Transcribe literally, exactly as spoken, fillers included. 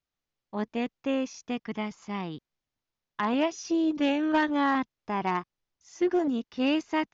を徹底してください。怪しい電話があったら、すぐに警察